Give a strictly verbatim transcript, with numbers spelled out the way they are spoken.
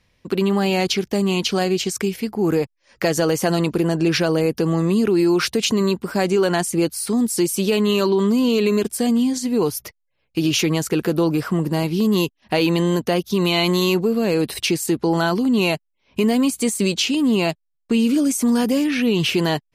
принимая очертания человеческой фигуры. Казалось, оно не принадлежало этому миру и уж точно не походило на свет солнца, сияние луны или мерцание звезд. Еще несколько долгих мгновений, а именно такими они и бывают в часы полнолуния, и на месте свечения появилась молодая женщина,